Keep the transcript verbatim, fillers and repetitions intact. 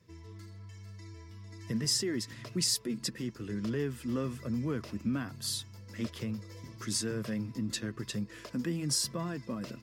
In this series, we speak to people who live, love and work with maps, making, preserving, interpreting and being inspired by them.